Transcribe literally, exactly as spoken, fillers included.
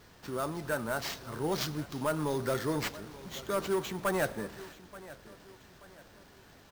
Вам не до нас. Розовый туман молодоженства. Ситуация, в общем, понятная.